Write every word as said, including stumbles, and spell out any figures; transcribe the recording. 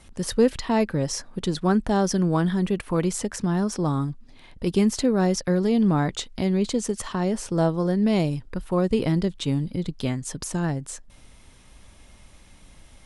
The Swift Tigris, which is one thousand one hundred forty-six miles long, begins to rise early in March and reaches its highest level in May. Before the end of June, it again subsides.